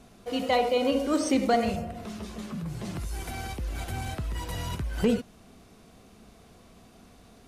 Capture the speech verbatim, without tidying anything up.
की Titanic to ship बनी।